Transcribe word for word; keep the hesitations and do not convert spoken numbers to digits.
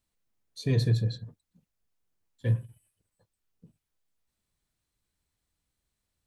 Sì, sì, sì, sì. Sì.